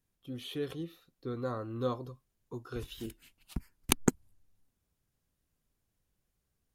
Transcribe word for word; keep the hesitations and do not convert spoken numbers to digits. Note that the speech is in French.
du shériff donna un ordre au greffier.